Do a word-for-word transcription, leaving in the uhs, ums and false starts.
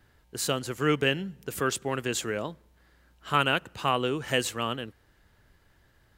The sons of Reuben, the firstborn of Israel, Hanok, Palu, Hezron, and